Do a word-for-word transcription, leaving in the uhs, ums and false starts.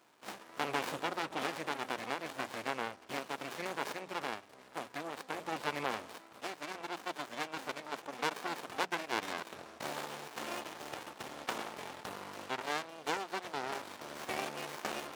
Ambasador del Colegio de Veterinarios de Girona y el patrocinio del Centro de Cultivos Tantos Animales. diez miembros patrocinando amigos conversos veterinarios.